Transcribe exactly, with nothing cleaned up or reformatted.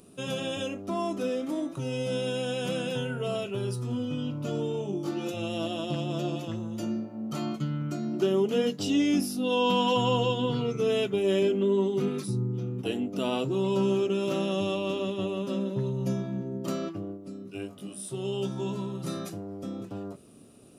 Cuerpo de mujer, rara escultura de un hechizo de Venus tentadora. De tus ojos